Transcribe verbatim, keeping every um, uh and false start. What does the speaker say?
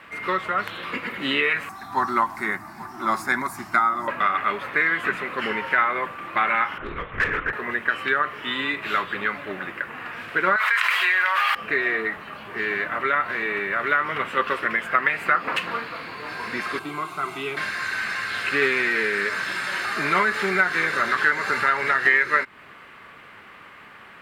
Cosas, y es por lo que los hemos citado a, a ustedes. Es un comunicado para los medios de comunicación y la opinión pública. Pero antes quiero que eh, habla, eh, hablamos nosotros en esta mesa, discutimos también que no es una guerra, no queremos entrar a una guerra.